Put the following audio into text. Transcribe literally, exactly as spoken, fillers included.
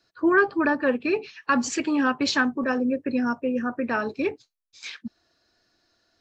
थोड़ा थोड़ा करके आप जैसे कि यहाँ पे शैम्पू डालेंगे, फिर यहाँ पे यहाँ पे डाल के